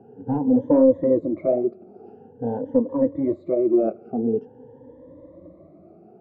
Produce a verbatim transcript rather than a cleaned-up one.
Department of Foreign Affairs and Trade, uh, from I P Australia, from the